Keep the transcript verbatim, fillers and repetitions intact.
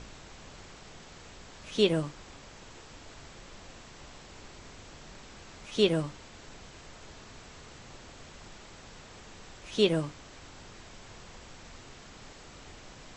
Giro. Giro. Giro.